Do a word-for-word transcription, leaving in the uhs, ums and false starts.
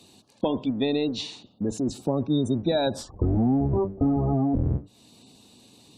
Funky vintage. This is funky as it gets.